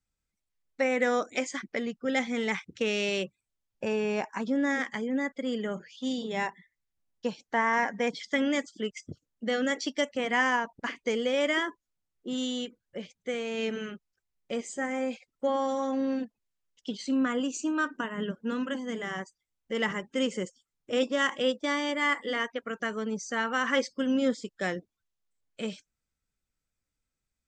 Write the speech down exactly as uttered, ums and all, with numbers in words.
pero esas películas en las que eh, hay una, hay una trilogía que está, de hecho está en Netflix, de una chica que era pastelera y este, mm, esa es con, es que yo soy malísima para los nombres de las, de las actrices. Ella, ella era la que protagonizaba High School Musical.